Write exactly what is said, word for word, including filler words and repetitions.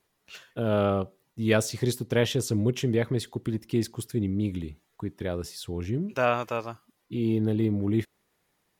А, и аз и Христо трябваше да се мъчим, бяхме си купили такива изкуствени мигли, които трябва да си сложим. Да, да, да. И нали, молив